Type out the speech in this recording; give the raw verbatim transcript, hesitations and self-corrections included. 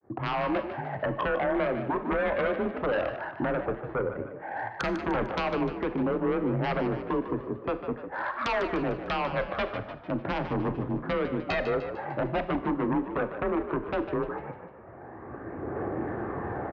Empowerment and co-owner of Goodwill Urgent Care Medical Facility. Comes from a poverty-stricken neighborhood and having escaped the statistics, Harrington has found her purpose and passion, which is encouraging others and helping people reach their fullest potential